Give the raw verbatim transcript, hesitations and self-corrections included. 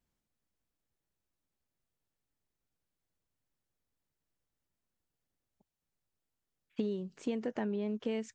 Sí, siento también que es